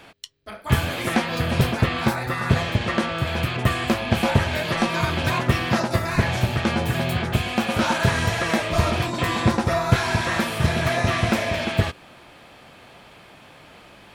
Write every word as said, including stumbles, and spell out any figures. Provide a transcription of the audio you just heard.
Per quanto mi sembra di cantare male, mi farebbe cantare molto meglio. Sarei potuto essere